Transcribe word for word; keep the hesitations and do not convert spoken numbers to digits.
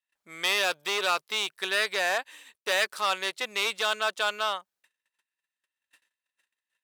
में अद्धी राती इक्कले गै तैह्‌खान्ने च नेईं जाना चाह्न्नां।